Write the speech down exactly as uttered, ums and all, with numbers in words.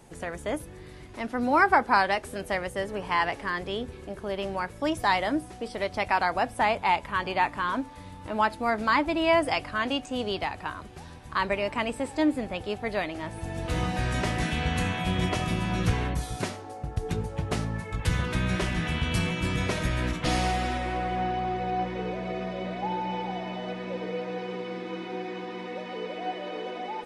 services. And for more of our products and services we have at Condé, including more fleece items, be sure to check out our website at condé dot com and watch more of my videos at condé T V dot com. I'm Brittany with Condé Systems, and thank you for joining us.